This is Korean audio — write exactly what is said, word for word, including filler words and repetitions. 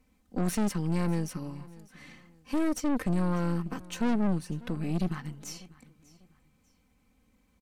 옷을 정리하면서 헤어진 그녀와 맞춰 입은 옷은 또 왜 이리 많은지.